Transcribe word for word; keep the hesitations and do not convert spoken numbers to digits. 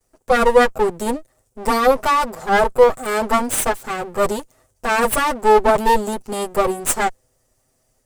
पर्वको दिन गाउँका घरको आँगन सफा गरी ताजा गोबरले लिप्ने गरिन्छ।